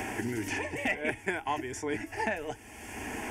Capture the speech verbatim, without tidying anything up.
Good mood. Obviously.